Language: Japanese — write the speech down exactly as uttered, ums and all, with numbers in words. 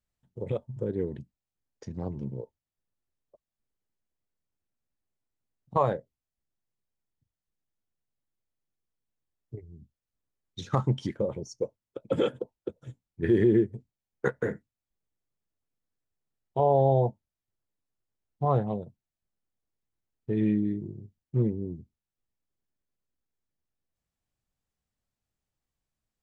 オランダ料理って何だろう。はい。うん、自販機があるんですか？ええ、ああ、はいはい。ええ、うんうん。